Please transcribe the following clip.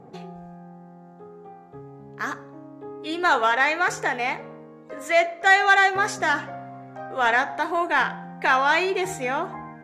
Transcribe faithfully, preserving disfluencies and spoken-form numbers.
あ、今笑いましたね。絶対笑いました。笑った方が可愛いですよ。